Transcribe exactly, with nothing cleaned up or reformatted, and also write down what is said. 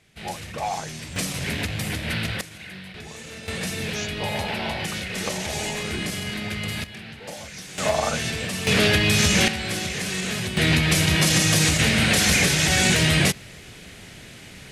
or die. Sparks die. Die.